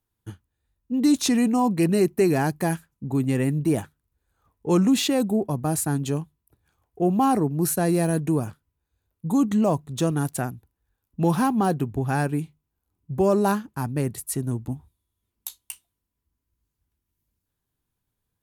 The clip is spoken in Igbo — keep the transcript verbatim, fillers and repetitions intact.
Ndị chịrị n'oge na-eteghị aka gụnyere ndị a: Olusegun Obasanjo, Umaru Musa Yar'Adua, Goodluck Jonathan, Muhammadu Buhari, Bola Ahmed Tinubu.